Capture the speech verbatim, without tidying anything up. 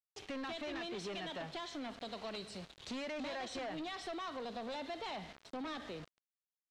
Στην Αθήνα τι γίνεται. Και να το πιάσουν αυτό το κορίτσι. Κύριε Γεραχέ. Στη βουνιά στο μάγουλο, το βλέπετε, στο μάτι.